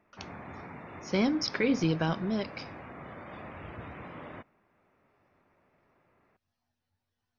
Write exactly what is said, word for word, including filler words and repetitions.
Sam's crazy about Mick.